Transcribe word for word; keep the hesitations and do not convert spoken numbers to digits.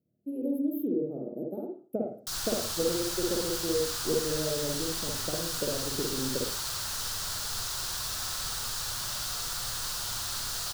i roznosiły chorobę, tak? Tak, tak. To jest to po prostu jedna najważniejsza stanie, która by się